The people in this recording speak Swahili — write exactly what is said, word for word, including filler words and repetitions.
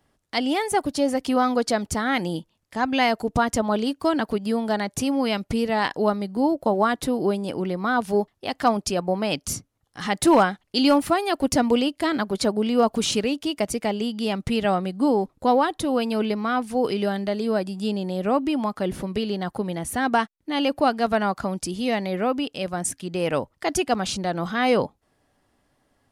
Alianza kucheza kiwango cha mtaani kabla ya kupata mwaliko na kujiunga na timu ya mpira wa miguu kwa watu wenye ulemavu ya kaunti ya Bomet. Hatua iliyomfanya kutambulika na kuchaguliwa kushiriki katika ligi ya mpira wa miguu kwa watu wenye ulemavu iliyoandaliwa jijini Nairobi mwaka elfu mbili na kumi na saba na aliyekuwa gavana wa kaunti hiyo ya Nairobi Evans Kidero. Katika mashindano hayo,